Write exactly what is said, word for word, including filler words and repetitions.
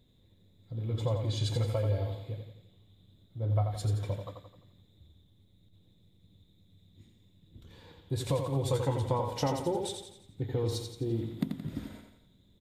And it looks like it's just going to fade out. Yeah. And then back to the clock. This clock also comes apart for transport because the